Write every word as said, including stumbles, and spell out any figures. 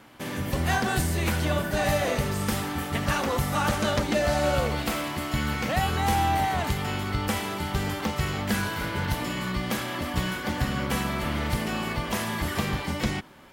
Forever seek your face, and I will follow you. Amen.